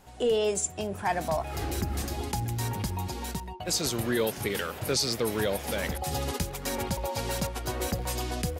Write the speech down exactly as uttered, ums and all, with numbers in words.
is incredible. This is real theater. This is the real thing.